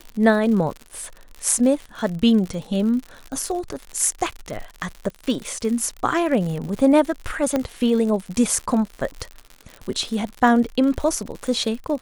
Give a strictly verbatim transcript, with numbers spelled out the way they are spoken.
nine months, Smith had been to him a sort of spectre at the feast, inspiring him with an ever-present feeling of discomfort, which he had found impossible to shake off.